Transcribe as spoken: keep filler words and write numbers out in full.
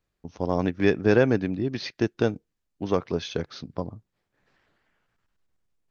falan hani ve- veremedim diye bisikletten uzaklaşacaksın falan.